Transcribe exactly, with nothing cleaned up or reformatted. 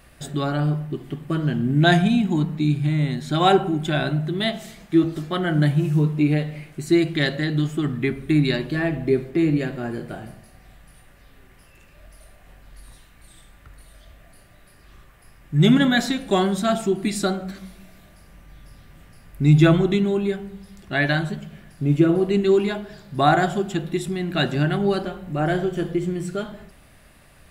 द्वारा उत्पन्न नहीं होती हैं। सवाल पूछा है अंत में कि उत्पन्न नहीं होती है, इसे कहते हैं दोस्तों डिप्टीरिया। क्या है? डिप्टीरिया कहा जाता है। निम्न में से कौन सा सूफी संत? निजामुद्दीन औलिया, राइट आंसर निजामुद्दीन औलिया। बारह सौ छत्तीस में इनका जन्म हुआ था, बारह सौ छत्तीस में इसका